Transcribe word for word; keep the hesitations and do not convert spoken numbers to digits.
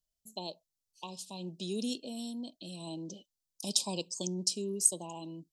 that I find beauty in and I try to cling to so that I'm